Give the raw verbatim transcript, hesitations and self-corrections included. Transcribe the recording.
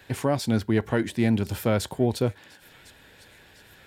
For us, and as we approach the end of the first quarter,